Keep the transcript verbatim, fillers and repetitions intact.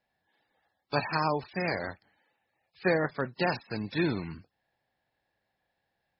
But how fair? Fair for death and doom.